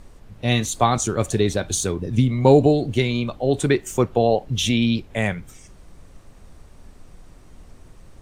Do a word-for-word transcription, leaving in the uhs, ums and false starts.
and sponsor of today's episode, the mobile game Ultimate Football G M.